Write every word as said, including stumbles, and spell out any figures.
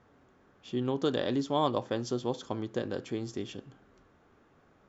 she noted that at least one of the offences was committed at the train station